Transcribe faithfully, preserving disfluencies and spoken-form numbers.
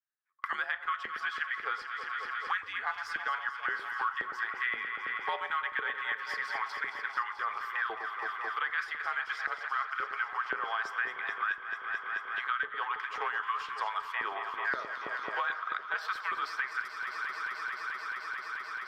from the head coaching position, because when do you have to sit down your players before a game and say, hey, probably not a good idea if you see someone's face and throw it down the field. But I guess you kind of just have to wrap it up in a more generalized thing, and that you got to be able to control your emotions on the field. But that's just one of those things that